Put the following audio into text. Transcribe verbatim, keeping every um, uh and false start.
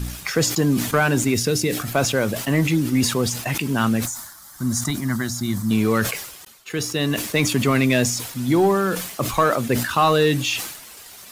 Tristan Brown is the Associate Professor of Energy Resource Economics from the State University of New York. Tristan, thanks for joining us. You're a part of the College